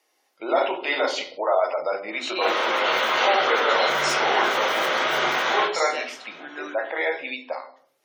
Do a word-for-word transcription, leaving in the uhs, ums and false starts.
La tutela assicurata dal diritto d'autore copre però solo, contraddistingue la creatività